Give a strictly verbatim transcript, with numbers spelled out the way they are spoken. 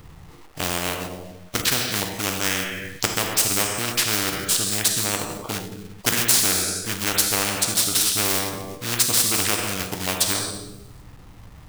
прекрасният Леней така предател, че съвместна към тридесет и две страници с ясна съдържателна информация.